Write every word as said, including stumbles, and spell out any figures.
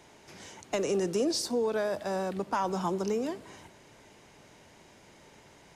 En in de dienst horen uh, bepaalde handelingen.